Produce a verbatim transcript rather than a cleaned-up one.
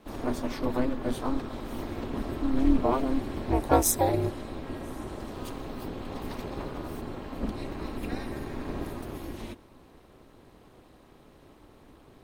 Essa chuva aí, pessoal. Vamos embora, né? Não consegue.